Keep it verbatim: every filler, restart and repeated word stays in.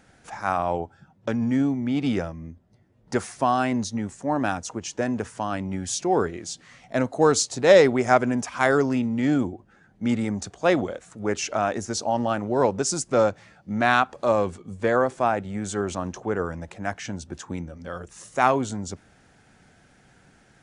how a new medium defines new formats, which then define new stories. And of course, today we have an entirely new medium to play with, which uh, is this online world. This is the map of verified users on Twitter and the connections between them. There are thousands of